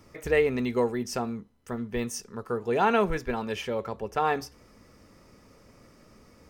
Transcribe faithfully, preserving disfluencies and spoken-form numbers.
today, and then you go read some from Vince Mercogliano, who's been on this show a couple of times.